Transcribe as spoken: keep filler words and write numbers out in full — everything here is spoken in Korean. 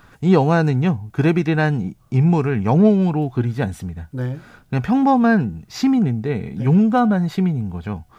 이 영화는요, 그레빌이란 인물을 영웅으로 그리지 않습니다. 네. 그냥 평범한 시민인데 네. 용감한 시민인 거죠.